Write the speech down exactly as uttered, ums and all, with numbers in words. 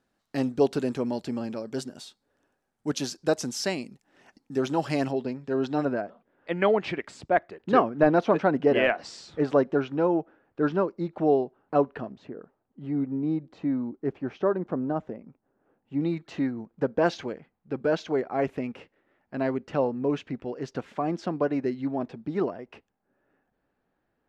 and built it into a multi-million dollar business, which is, that's insane. There was no hand-holding. There was none of that. And no one should expect it. Too. No, and that's what I'm trying to get yes. at. Is like there's no there's no equal outcomes here. You need to, if you're starting from nothing, you need to, the best way, the best way I think, and I would tell most people, is to find somebody that you want to be like